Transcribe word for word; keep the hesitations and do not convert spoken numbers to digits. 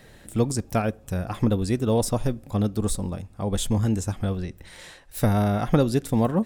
فلوجز بتاعت احمد ابو زيد اللي هو صاحب قناه دروس اونلاين او باشمهندس احمد ابو زيد. فاحمد ابو زيد في مره